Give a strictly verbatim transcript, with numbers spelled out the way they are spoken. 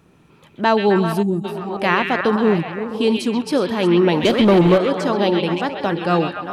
bao gồm rùa, cá và tôm hùm, khiến chúng trở thành mảnh đất màu mỡ cho ngành đánh bắt toàn cầu.